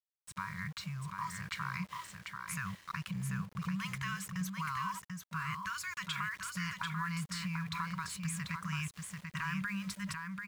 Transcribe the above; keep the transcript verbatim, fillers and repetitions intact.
Inspire to also try. Also try. So I can so we can link those as well. But those are the charts that I wanted to talk about specifically that I'm bringing to the dime.